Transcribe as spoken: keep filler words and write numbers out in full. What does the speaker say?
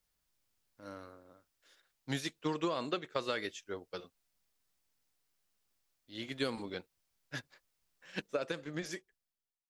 Ha. Müzik durduğu anda bir kaza geçiriyor bu kadın. İyi gidiyorum bugün. Zaten bir müzik